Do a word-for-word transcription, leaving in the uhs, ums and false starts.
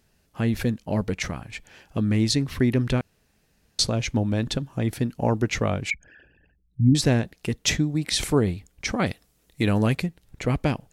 hyphen arbitrage. amazingfreedom.com slash momentum hyphen arbitrage. Use that. Get two weeks free. Try it. You don't like it? Drop out.